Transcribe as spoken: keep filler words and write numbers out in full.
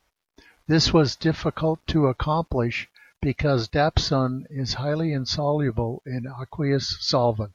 This was difficult to accomplish because dapsone is highly insoluble in aqueous solvents.